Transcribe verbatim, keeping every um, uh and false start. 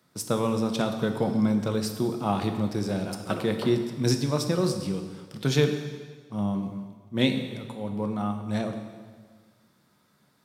Stavil na začátku jako mentalistu a hypnotizéra. Tak jaký je mezi tím vlastně rozdíl? Protože um, my jako odborná, ne,